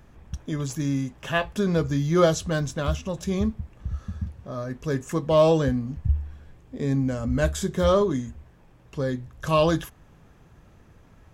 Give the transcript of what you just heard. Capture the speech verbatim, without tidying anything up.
He was the captain of the U S men's national team. Uh, he played football in in uh, Mexico. He played college